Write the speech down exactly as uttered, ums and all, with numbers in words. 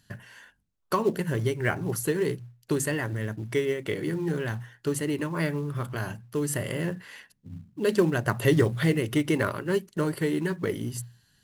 có một cái thời gian rảnh một xíu thì tôi sẽ làm này làm kia, kiểu giống như là tôi sẽ đi nấu ăn, hoặc là tôi sẽ nói chung là tập thể dục hay này kia kia nọ, nó đôi khi nó bị